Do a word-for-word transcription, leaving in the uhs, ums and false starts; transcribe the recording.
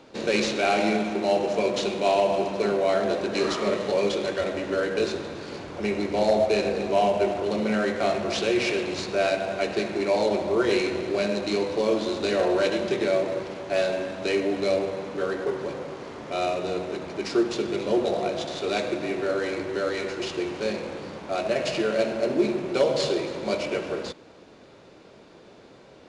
face value from all the folks involved with Clearwire that the deal's going to close and they're going to be very busy. I mean, we've all been involved in preliminary conversations that I think we'd all agree when the deal closes, they are ready to go and they will go very quickly. Uh, the, the, the troops have been mobilized, so that could be a very, very interesting thing uh, next year, and, and we don't see much difference.